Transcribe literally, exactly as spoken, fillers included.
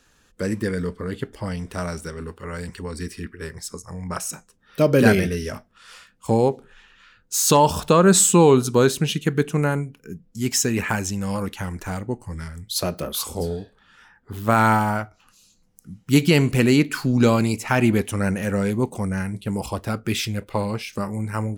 ولی دیولپرایی که پایین تر از دیولپرایی که بازی تیر پلی میسازن اون وسط دابل ای یا خب ساختار سولز باعث میشه که بتونن یک سری هزینه ها رو کمتر بکنن صد درصد خب و یک گیم پلی طولانی تری بتونن ارائه بکنن که مخاطب بشینه پاش و اون همون